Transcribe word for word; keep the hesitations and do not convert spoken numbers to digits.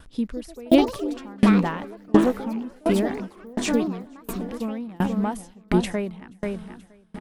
He persuaded King Charming that, overcome fear and cruel treatment, Florina must have betrayed him.